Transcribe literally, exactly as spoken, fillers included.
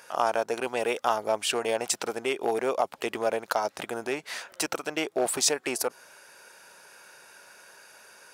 ആരാധകരും ഏറെ ആകാംക്ഷയോടെയാണ് ചിത്രത്തിൻ്റെ ഓരോ അപ്ഡേറ്റും അറിയാൻ കാത്തിരിക്കുന്നത്. ചിത്രത്തിൻ്റെ ഒഫീഷ്യൽ ടീസർ